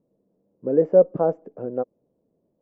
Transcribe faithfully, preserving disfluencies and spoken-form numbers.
Melissa passed her number